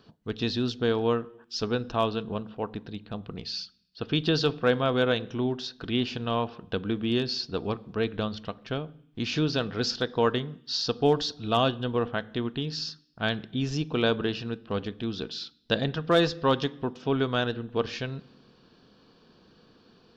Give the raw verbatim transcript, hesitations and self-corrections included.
which is used by over seven thousand one hundred forty-three companies. So features of Primavera includes creation of W B S, the work breakdown structure, issues and risk recording, supports large number of activities, and easy collaboration with project users. The Enterprise Project Portfolio Management version